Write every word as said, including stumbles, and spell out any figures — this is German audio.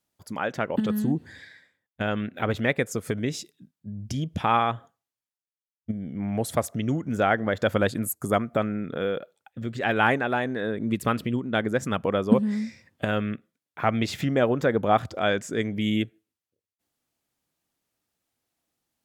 zum Alltag auch mhm. dazu. Ähm, aber ich merke jetzt so für mich, die paar, muss fast Minuten sagen, weil ich da vielleicht insgesamt dann äh, wirklich allein, allein äh, irgendwie zwanzig Minuten da gesessen habe oder so, mhm. ähm, haben mich viel mehr runtergebracht als irgendwie